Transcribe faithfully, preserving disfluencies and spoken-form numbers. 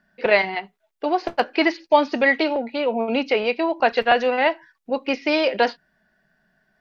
फेंक रहे हैं, तो वो सबकी रिस्पॉन्सिबिलिटी होगी, होनी चाहिए कि वो कचरा जो है वो किसी